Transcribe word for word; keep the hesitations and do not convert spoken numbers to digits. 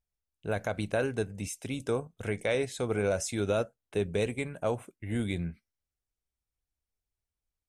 La capital del distrito recae sobre la ciudad de Bergen auf Rügen.